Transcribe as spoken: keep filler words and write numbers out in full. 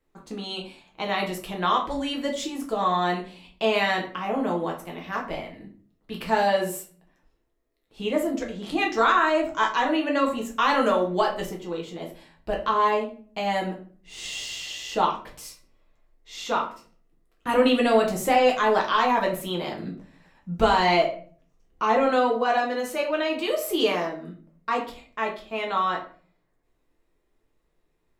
to me, and I just cannot believe that she's gone, and I don't know what's going to happen because he doesn't, he can't drive. I, I don't even know if he's, I don't know what the situation is, but I am shocked, shocked. I don't even know what to say. I I haven't seen him, but I don't know what I'm going to say when I do see him. I, I cannot,